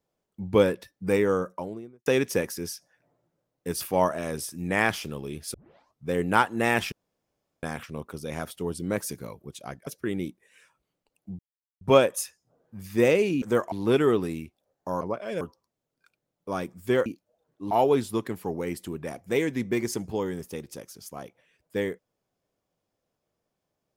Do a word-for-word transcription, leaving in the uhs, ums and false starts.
but they are only in the state of Texas as far as nationally. So they're not national national because they have stores in Mexico, which I that's pretty neat. But they they're literally are like, like they're always looking for ways to adapt. They are the biggest employer in the state of Texas. Like they're